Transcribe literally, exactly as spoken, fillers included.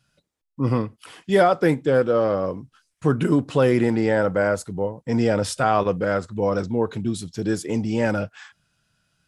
Mm-hmm. Yeah, I think that um, Purdue played Indiana basketball, Indiana style of basketball that's more conducive to this Indiana